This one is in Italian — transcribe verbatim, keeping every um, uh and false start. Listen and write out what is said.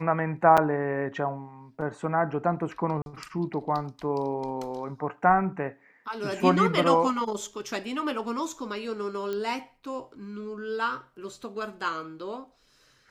fondamentale, c'è un personaggio tanto sconosciuto quanto importante. Il Allora, suo di nome lo libro, conosco, cioè di nome lo conosco, ma io non ho letto nulla, lo sto guardando.